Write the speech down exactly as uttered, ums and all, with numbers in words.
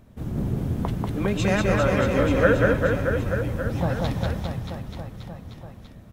It makes you happy.